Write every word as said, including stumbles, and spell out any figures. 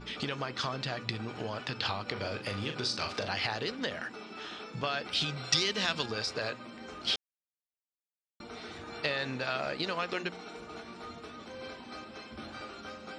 You know, my contact didn't want to talk about any of the stuff that I had in there. But he did have a list that... He... And, uh, you know, I learned to...